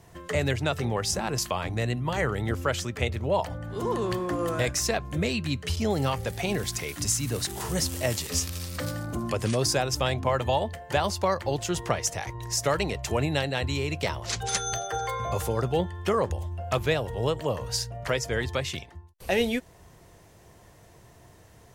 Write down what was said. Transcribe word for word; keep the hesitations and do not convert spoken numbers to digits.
And there's nothing more satisfying than admiring your freshly painted wall. Ooh. Except maybe peeling off the painter's tape to see those crisp edges. But the most satisfying part of all? Valspar Ultra's price tag, starting at twenty-nine ninety-eight a gallon. Affordable, durable, available at Lowe's. Price varies by Shein. I mean, you